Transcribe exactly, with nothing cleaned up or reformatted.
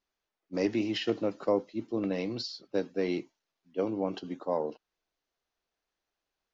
Maybe he should not call people names that they don't want to be called.